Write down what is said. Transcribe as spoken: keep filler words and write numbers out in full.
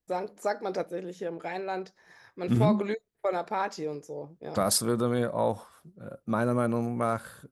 sagt, sagt man tatsächlich hier im Rheinland, man Mhm. vorglüht von der Party und so, ja. Das würde mir auch äh, meiner Meinung nach